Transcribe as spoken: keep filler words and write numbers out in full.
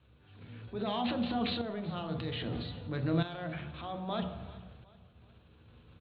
With often self-serving politicians, but no matter how much